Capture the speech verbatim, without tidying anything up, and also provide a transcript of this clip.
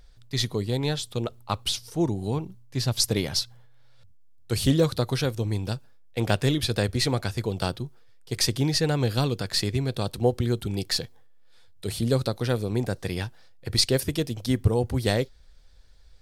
της οικογένειας των Αψφούργων της Αυστρίας. Το χίλια οκτακόσια εβδομήντα εγκατέλειψε τα επίσημα καθήκοντά του και ξεκίνησε ένα μεγάλο ταξίδι με το ατμόπλοιο του Νίξε. Το χίλια οκτακόσια εβδομήντα τρία επισκέφθηκε την Κύπρο, όπου για